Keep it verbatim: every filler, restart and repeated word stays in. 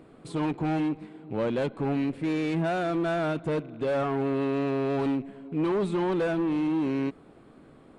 ولكم فيها ما تدعون نزلا